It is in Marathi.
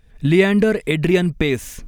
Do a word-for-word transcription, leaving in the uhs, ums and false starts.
लियँडर एड्रियन पेस